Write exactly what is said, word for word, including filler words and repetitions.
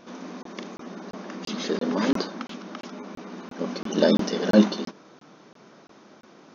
Si se demanda lo que la integral quiere.